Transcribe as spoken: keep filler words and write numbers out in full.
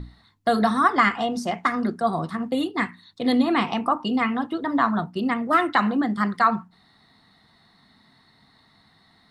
Từ đó là em sẽ tăng được cơ hội thăng tiến nè. Cho nên nếu mà em có kỹ năng nói trước đám đông là kỹ năng quan trọng để mình thành công.